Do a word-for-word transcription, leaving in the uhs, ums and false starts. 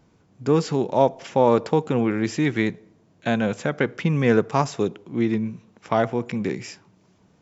Those who opt for a token will receive it and a separate pin mailer password within five working days.